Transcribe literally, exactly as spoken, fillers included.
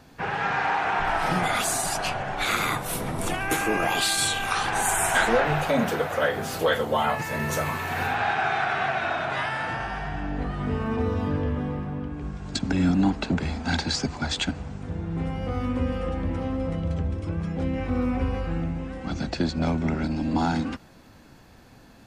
Must have the precious. When he came to the place where the wild things are. To be or not to be, that is the question. Whether 'tis nobler in the mind